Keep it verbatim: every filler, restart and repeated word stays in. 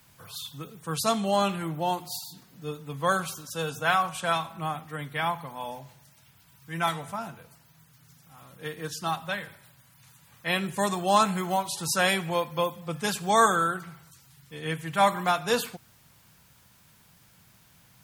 For someone who wants the, the verse that says, thou shalt not drink alcohol, you're not going to find it. Uh, it. It's not there. And for the one who wants to say, well, but, but this word, if you're talking about this word,